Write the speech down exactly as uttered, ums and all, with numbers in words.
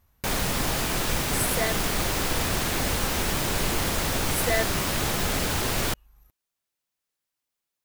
seven, seven.